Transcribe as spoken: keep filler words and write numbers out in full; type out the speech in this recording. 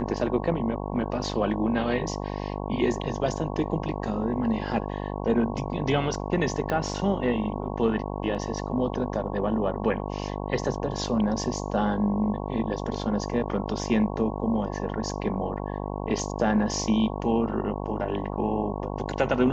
es algo que a mí me, me pasó alguna vez y es, es bastante complicado de manejar, pero di- digamos que en este caso eh, podrías es como tratar de evaluar, bueno, estas personas están, eh, las personas que de pronto siento como ese resquemor, están así por, por algo, tratar de